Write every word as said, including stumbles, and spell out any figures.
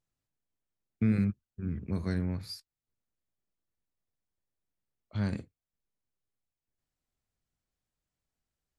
うん、うん、わかります。はい。